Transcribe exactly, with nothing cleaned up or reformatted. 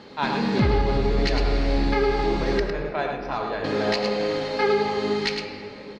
อ่านหนังสือมาดูหรือยังรู้ไหมเรื่องนั้นกลายเป็นข่าวใหญ่ไปแล้ว